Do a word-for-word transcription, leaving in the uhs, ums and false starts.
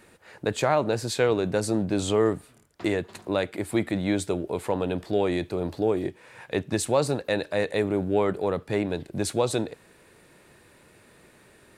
The child necessarily doesn't deserve it, like if we could use the from an employee to employee. It, this wasn't an, a, a reward or a payment. This wasn't